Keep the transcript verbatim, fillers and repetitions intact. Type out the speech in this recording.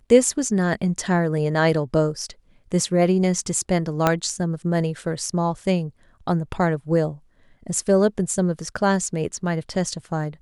This was not entirely an idle boast, this readiness to spend a large sum of money for a small thing on the part of Will, as Philip and some of his classmates might have testified.